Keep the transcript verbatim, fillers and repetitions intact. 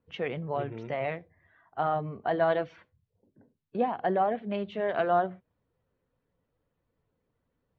involved Mm-hmm. there. Um, a lot of, yeah, a lot of nature, a lot of